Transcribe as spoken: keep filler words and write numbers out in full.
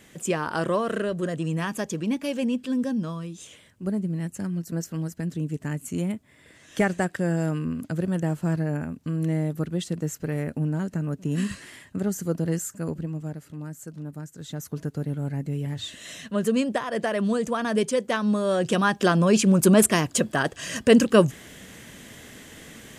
Ția Aror, bună dimineața, ce bine că ai venit lângă noi! Bună dimineața, mulțumesc frumos pentru invitație. Chiar dacă vremea de afară ne vorbește despre un alt anotimp, vreau să vă doresc o primăvară frumoasă dumneavoastră și ascultătorilor Radio Iași. Mulțumim tare, tare mult, Oana, de ce te-am chemat la noi și mulțumesc că ai acceptat, pentru că